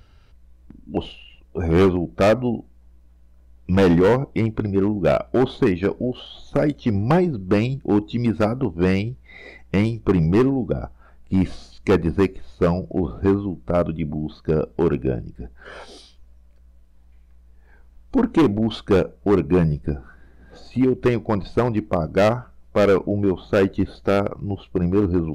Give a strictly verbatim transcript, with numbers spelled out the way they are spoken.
o resultado melhor em primeiro lugar, ou seja, o site mais bem otimizado vem em primeiro lugar, que quer dizer que são os resultados de busca orgânica. Por que busca orgânica? Se eu tenho condição de pagar para o meu site estar nos primeiros resultados,